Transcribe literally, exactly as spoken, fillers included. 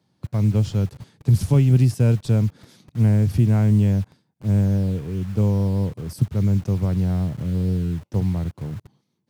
pan doszedł tym swoim researchem e, finalnie e, do suplementowania e, tą marką.